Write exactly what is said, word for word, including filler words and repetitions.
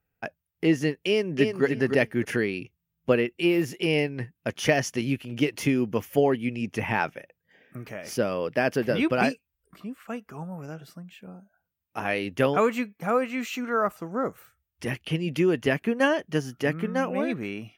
isn't in the, in the, the Deku Tree, but it is in a chest that you can get to before you need to have it. Okay. So that's what it does. But beat, I can you fight Goma without a slingshot? I don't. How would you? How would you shoot her off the roof? De- can you do a Deku Nut? Does a Deku Nut work? Maybe.